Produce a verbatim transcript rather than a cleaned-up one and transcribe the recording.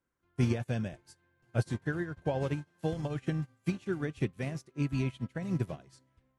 The F M X, a superior quality, full-motion, feature-rich advanced aviation training device